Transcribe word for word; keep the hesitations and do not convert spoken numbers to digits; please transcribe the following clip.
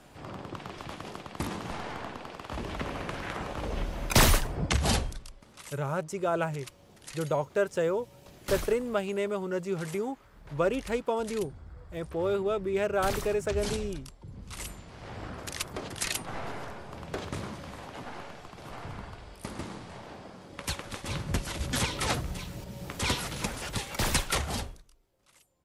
राहत जी ॻाल्हि आहे जो डॉक्टर चयो त टिनि महीने में हुन जूं हॾियूं वरी ठही पवंदियूं ऐं पोइ हूअ ॿीहर रांदि करे सघंदी।